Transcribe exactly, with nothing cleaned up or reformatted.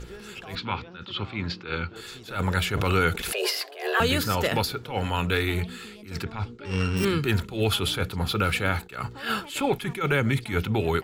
längs vattnet, och så finns det så här man kan köpa rökt fisk. Ja, just det. Och så tar man det i, i lite papper, mm. i en påse och sätter man så där och käkar. Så tycker jag det är mycket i Göteborg.